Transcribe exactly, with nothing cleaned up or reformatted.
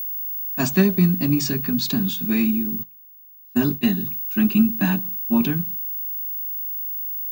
Has there been any circumstance where you fell ill drinking bad water?